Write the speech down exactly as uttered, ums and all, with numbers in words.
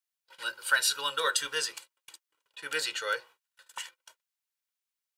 Francisco Lindor, too busy. Too busy, Troy.